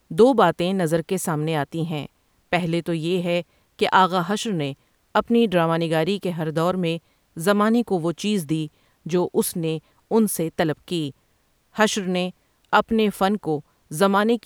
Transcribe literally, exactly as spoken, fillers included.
دو باتیں نظر کے سامنے آتی ہیں پہلے تو یہ ہے کہ آغا حشر نے اپنی ڈراما نگاری کے ہر دور میں زمانے کو وہ چیز دی جو اس نے ان سے طلب کی حشر نے اپنے فن کو زمانے